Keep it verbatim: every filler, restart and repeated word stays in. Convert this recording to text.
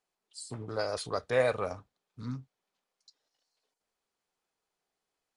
sul- sulla terra. Mm?